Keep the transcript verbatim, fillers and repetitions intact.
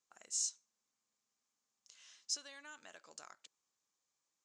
So they are not medical doctors.